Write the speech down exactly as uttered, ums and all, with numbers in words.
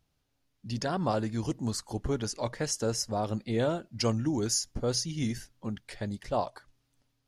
Die damalige Rhythmusgruppe des Orchesters waren er, John Lewis, Percy Heath und Kenny Clarke.